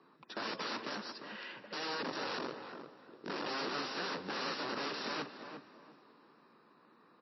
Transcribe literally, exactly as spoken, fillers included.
travel podcast. And uh,